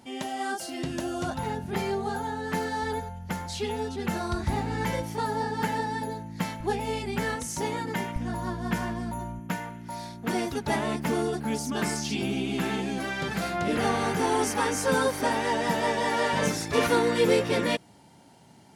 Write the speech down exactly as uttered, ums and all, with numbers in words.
Hail to everyone, children all having fun, waiting on Santa to come, with a bag full of Christmas cheer. It all goes by so fast, if only we can make